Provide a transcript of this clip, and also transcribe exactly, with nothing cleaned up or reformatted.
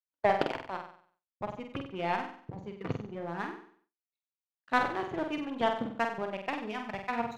berarti apa? Positif ya, positif sembilan. Karena Sylvie menjatuhkan bonekanya, mereka harus